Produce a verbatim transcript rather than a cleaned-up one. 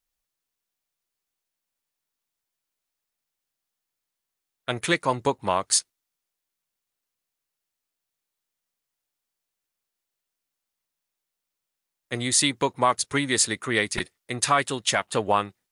And click on Bookmarks. And you see bookmarks previously created, entitled Chapter one,